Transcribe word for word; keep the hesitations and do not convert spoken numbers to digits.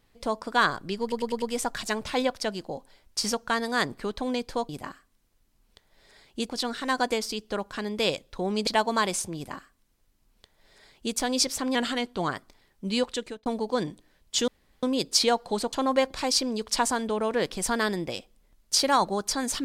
네트워크가 미국에서 가장 탄력적이고 지속 가능한 교통 네트워크이다. 이 중 하나가 될 수 있도록 하는데 도움이 되라고 말했습니다. 이천이십삼 년 한 해 동안 뉴욕주 교통국은 주 및 지역 고속 천오백팔십육 차선 도로를 개선하는데 칠억 오천삼백